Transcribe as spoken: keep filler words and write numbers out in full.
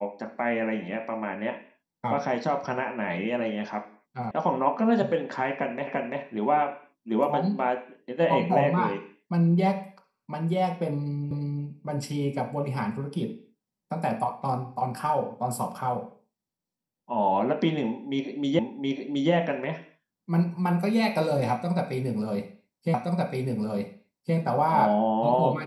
ออกจากไปอะไรอย่างเงี้ยประมาณเนี้ยว่าใครชอบคณะไหนอะไรเงี้ยครับแล้วของน้องก็น่าจะเป็นคล้ายกันไหมกันไหมหรือว่าหรือว่ามันมาได้เอกแรกเลยมันแยกมันแยกเป็นบัญชีกับบริหารธุรกิจตั้งแต่ตอนตอนตอนเข้าตอนสอบเข้าอ๋อแล้วปีหนึ่งมีมีมีมีแยกกันไหมมันมันก็แยกกันเลยครับตั้งแต่ปีหนึ่งเลยเช่นตั้งแต่ปีหนึ่งเลยเช่นแต่ว่าของผม